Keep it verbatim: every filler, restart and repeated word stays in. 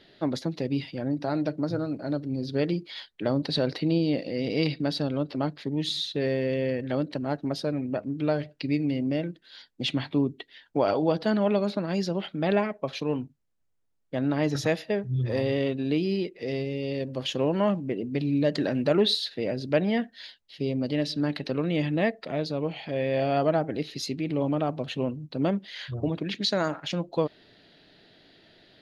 انا بستمتع بيها. يعني انت عندك مثلا، انا بالنسبه لي لو انت سالتني ايه مثلا، لو انت معاك فلوس، آه، لو انت معاك مثلا مبلغ كبير من المال مش محدود، وقتها انا اقول لك اصلا عايز اروح ملعب برشلونه. يعني انا عايز اسافر آه لبرشلونه، بلاد الاندلس في اسبانيا، في مدينه اسمها كاتالونيا. هناك عايز اروح آه ملعب الاف سي بي اللي هو ملعب برشلونه، تمام. وما تقوليش مثلا عشان الكوره،